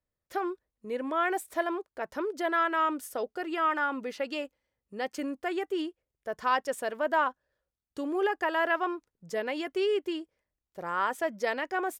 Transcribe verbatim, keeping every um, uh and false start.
इत्थं निर्माणस्थलं कथं जनानां सौकर्याणां विषये न चिन्तयति तथा च सर्वदा तुमुलकलरवं जनयति इति त्रासजनकमस्ति।